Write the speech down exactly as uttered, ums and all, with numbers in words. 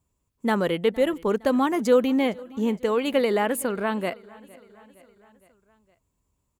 நாம ரெண்டு பேரும் பொருத்தமான ஜோடின்னு என் தோழிகள் எல்லாரும் சொல்றாங்க.